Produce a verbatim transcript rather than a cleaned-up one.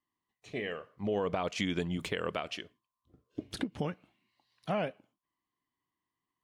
care more about you than you care about you. That's a good point. All right.